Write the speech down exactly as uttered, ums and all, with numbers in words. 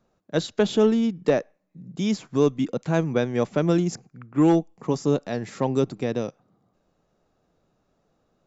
especially that this will be a time when your families grow closer and stronger together.